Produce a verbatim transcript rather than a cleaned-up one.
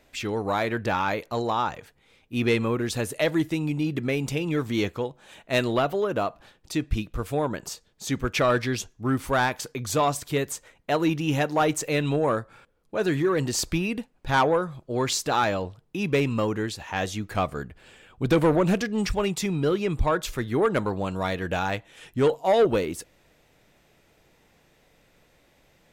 Pure ride or die alive. eBay Motors has everything you need to maintain your vehicle and level it up to peak performance. Superchargers, roof racks, exhaust kits, L E D headlights, and more. Whether you're into speed, power, or style, eBay Motors has you covered. With over one hundred twenty-two million parts for your number one ride or die, you'll always